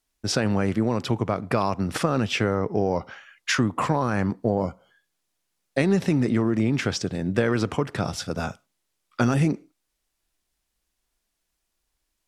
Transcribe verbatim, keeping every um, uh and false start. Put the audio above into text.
The same way, if you want to talk about garden furniture or true crime or anything that you're really interested in, there is a podcast for that. And I think